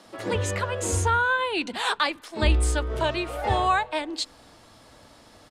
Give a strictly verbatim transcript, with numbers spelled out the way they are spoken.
Please come inside. I've plates of putty four and...